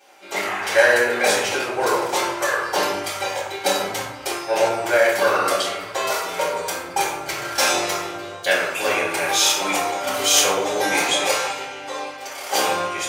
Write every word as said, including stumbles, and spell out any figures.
Carrying the message to the world. On that burns. And they're playing that sweet soul music.